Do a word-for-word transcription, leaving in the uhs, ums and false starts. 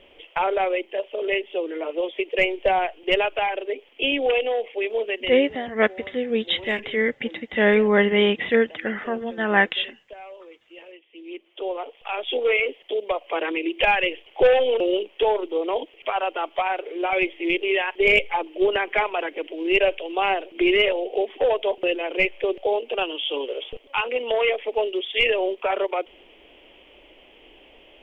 a la Vista Soler sobre las dos y treinta de la tarde y bueno, fuimos detenidos. They then rapidly reached the anterior pituitary where they exert their hormonal action. Todas, a su vez, turbas paramilitares con un tordo, ¿no? Para tapar la visibilidad de alguna cámara que pudiera tomar video o fotos del arresto contra nosotros. Ángel Moya fue conducido en un carro